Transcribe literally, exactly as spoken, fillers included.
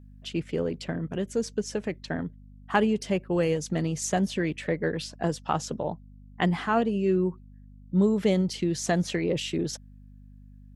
touchy-feely term, but it's a specific term. How do you take away as many sensory triggers as possible? And how do you move into sensory issues?